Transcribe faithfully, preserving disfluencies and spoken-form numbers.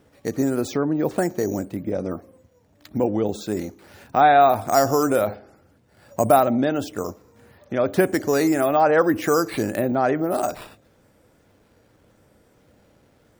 At the end of the sermon, you'll think they went together, but we'll see. I uh, I heard uh, about a minister. You know, typically, you know, not every church and, and not even us